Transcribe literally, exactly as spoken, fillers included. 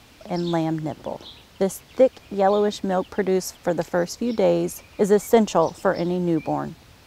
and lamb nipple. This thick yellowish milk produced for the first few days is essential for any newborn.